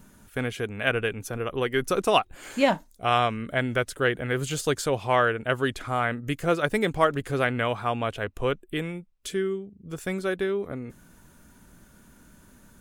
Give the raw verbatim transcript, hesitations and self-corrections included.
finish it and edit it and send it up. Like it's it's a lot. Yeah. Um, and that's great. And it was just like so hard. And every time, because I think in part because I know how much I put into the things I do, and